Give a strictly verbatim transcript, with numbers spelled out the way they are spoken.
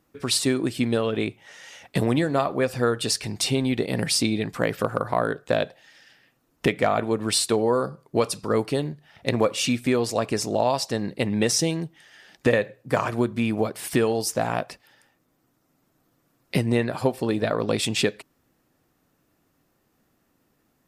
pursue it with humility. And when you're not with her, just continue to intercede and pray for her heart that that God would restore what's broken and what she feels like is lost and, and missing, that God would be what fills that. And then hopefully that relationship